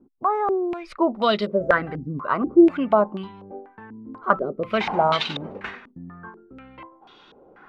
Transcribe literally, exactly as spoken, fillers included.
Scoop wollte für seinen Besuch einen Kuchen backen, hat aber verschlafen.